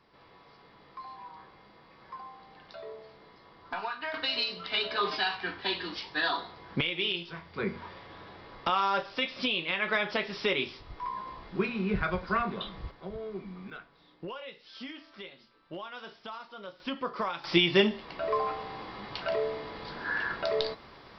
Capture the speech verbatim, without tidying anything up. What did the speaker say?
I wonder if they need Pecos after Pecos Bill. Maybe. Exactly. Uh, sixteen, Anagram, Texas Cities. We have a problem. Oh, nuts. What is Houston? One of the stops on the Supercross season.